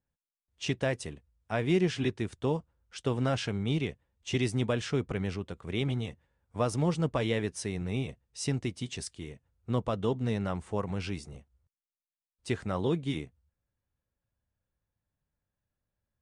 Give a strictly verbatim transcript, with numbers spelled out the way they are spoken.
Читатель, а веришь ли ты в то, что в нашем мире через небольшой промежуток времени возможно появятся иные, синтетические, но подобные нам формы жизни? Технологии,